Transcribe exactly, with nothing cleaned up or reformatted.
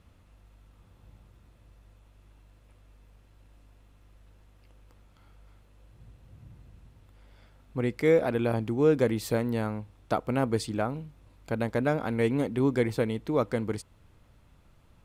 Mereka adalah dua garisan yang tak pernah bersilang. Kadang-kadang anda ingat dua garisan itu akan bersilang.